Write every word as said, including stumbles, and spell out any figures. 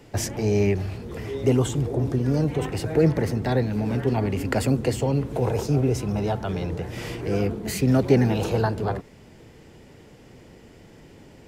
Eh, de los incumplimientos que se pueden presentar en el momento de una verificación que son corregibles inmediatamente, eh, si no tienen el gel antibacterial.